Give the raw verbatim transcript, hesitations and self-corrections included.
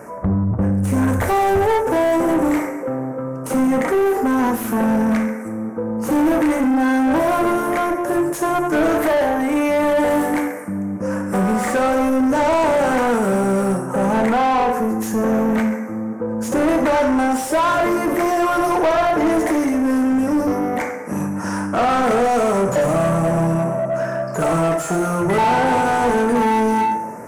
Can I call you baby? Can you be my friend? Can you be my lover up until the very end? Let me show you love, I'm not pretend. Stay by my side even when the world is leaving you. Oh, don't, don't you worry.